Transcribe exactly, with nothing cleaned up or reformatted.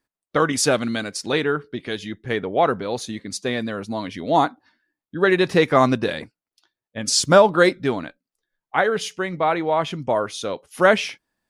thirty-seven minutes later, because you pay the water bill so you can stay in there as long as you want, you're ready to take on the day and smell great doing it. Irish Spring Body Wash and Bar Soap. Fresh,